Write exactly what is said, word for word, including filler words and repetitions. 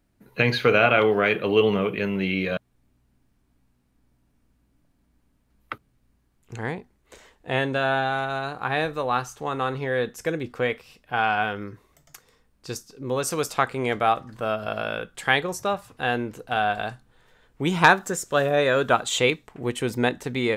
Thanks for that. I will write a little note in the... Uh... All right. And uh, I have the last one on here. It's going to be quick. Um, just Melissa was talking about the triangle stuff, and uh, we have display I O dot shape, which was meant to be a